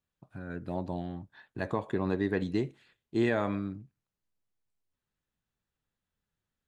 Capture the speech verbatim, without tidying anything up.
euh, dans, dans l'accord que l'on avait validé. Et, euh,